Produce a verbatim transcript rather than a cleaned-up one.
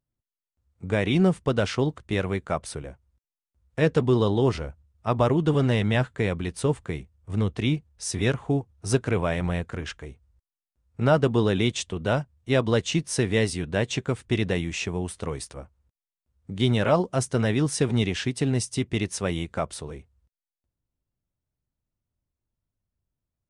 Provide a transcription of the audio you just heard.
Горинов подошел к первой капсуле. Это было ложе, оборудованное мягкой облицовкой, внутри, сверху, закрываемое крышкой. Надо было лечь туда и облачиться вязью датчиков передающего устройства. Генерал остановился в нерешительности перед своей капсулой.